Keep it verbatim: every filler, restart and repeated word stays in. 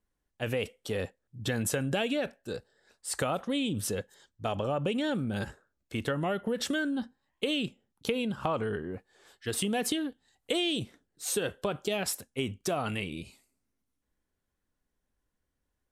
avec Jensen Daggett, Scott Reeves, Barbara Bingham, Peter Mark Richmond et Kane Hodder. Je suis Mathieu et ce podcast est donné.